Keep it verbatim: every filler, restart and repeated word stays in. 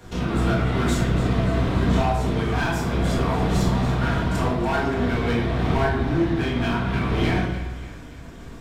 Does that person possibly ask themselves, oh, why would they, why would they not know the answer?